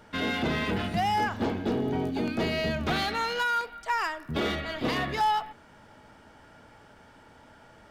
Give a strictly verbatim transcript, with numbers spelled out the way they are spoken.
Yeah, you may run a long time and have your